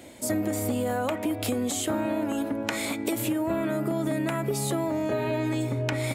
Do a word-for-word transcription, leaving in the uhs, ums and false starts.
Sympathy, I hope you can show me. If you wanna go, then I'll be so lonely.